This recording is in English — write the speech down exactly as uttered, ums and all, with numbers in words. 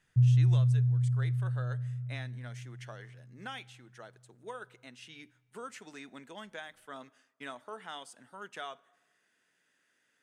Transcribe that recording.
She loves it, works great for her, and, you know, she would charge it at night, she would drive it to work, and she virtually, when going back from, you know, her house and her job,